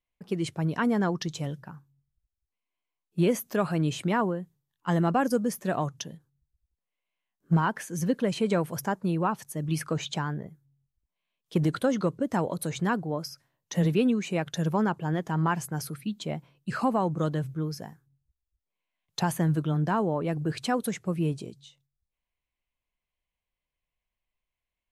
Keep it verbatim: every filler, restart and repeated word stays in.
kiedyś pani Ania nauczycielka. Jest trochę nieśmiały, ale ma bardzo bystre oczy. Max zwykle siedział w ostatniej ławce blisko ściany. Kiedy ktoś go pytał o coś na głos, czerwienił się jak czerwona planeta Mars na suficie i chował brodę w bluzę. Czasem wyglądało, jakby chciał coś powiedzieć.